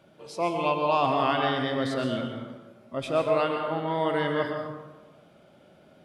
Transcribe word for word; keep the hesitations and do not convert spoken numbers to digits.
صلى الله عليه وسلم. وشر الأمور